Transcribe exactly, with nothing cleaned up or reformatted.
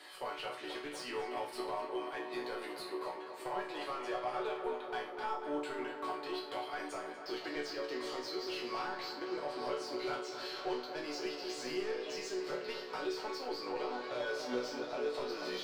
freundschaftliche Beziehungen aufzubauen, um ein Interview zu bekommen. Freundlich waren sie aber alle und ein paar O-Töne konnte ich doch einsammeln. Also ich bin jetzt hier auf dem französischen Markt, mitten auf dem Holstenplatz und wenn ich es richtig sehe, Sie sind wirklich alles Franzosen, oder? Äh, Sie sind alle Französisch.